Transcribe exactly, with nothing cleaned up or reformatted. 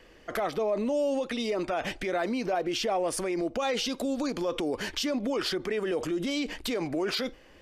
Каждого нового клиента пирамида обещала своему пайщику выплату. Чем больше привлек людей, тем больше...